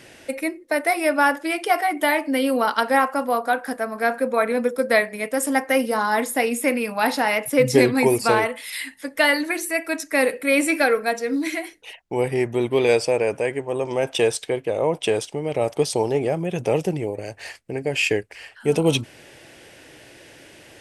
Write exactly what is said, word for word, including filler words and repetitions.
लेकिन पता है ये बात भी है कि अगर दर्द नहीं हुआ, अगर आपका वर्कआउट खत्म हो गया, आपके बॉडी में बिल्कुल दर्द नहीं है, तो ऐसा लगता है यार सही से नहीं हुआ शायद से जिम बिल्कुल इस सही। बार। फिर कल फिर से कुछ कर क्रेजी करूंगा जिम में। वही बिल्कुल ऐसा रहता है कि मतलब मैं चेस्ट करके आया हूँ, चेस्ट में मैं रात को सोने गया, मेरे दर्द नहीं हो रहा है। मैंने कहा शिट, ये तो कुछ हाँ।